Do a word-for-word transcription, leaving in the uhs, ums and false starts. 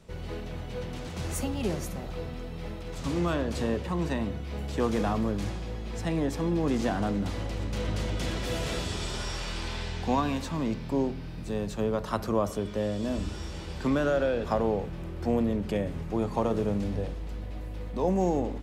생일이었어요. 정말 제 평생 기억에 남을 생일 선물이지 않았나. 공항에 처음 입국 이제 저희가 다 들어왔을 때는 금메달을 바로 부모님께 목에 걸어드렸는데 너무